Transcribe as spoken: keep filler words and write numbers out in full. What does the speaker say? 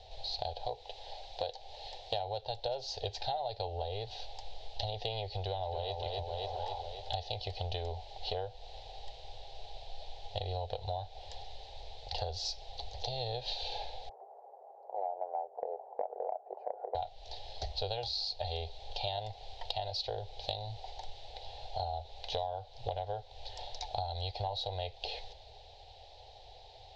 I'd hoped. But yeah, what that does, it's kind of like a lathe. Anything you can do on a lathe, you can, lathe, lathe, I think you can do here. Maybe a little bit more. Because if... Yeah, never mind. They got rid of that feature. I forgot. So there's a can, canister thing, uh, jar, whatever. Um, you can also make